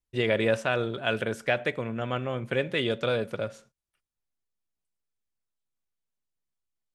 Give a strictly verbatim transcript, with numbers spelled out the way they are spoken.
Llegarías al, al rescate con una mano enfrente y otra detrás.